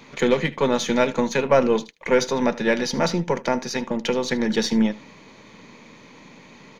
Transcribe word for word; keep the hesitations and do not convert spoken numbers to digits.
Arqueológico Nacional conserva los restos materiales más importantes encontrados en el yacimiento.